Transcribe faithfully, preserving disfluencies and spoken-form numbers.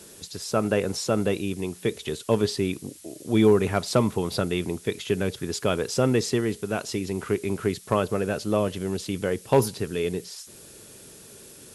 to Sunday and Sunday evening fixtures. Obviously, we already have some form of Sunday evening fixture, notably the Sky Bet Sunday series, but that sees incre- increased prize money. That's largely been received very positively, and it's